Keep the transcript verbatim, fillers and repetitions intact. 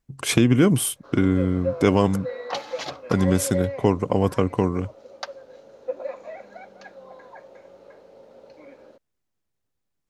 Şey biliyor musun? Ee, devam animesini. Korra, Avatar Korra.